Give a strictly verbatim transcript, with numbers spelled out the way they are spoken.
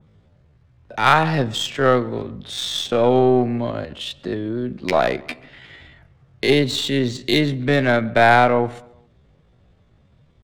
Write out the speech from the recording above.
I have struggled so much, dude. Like, it's just, it's been a battle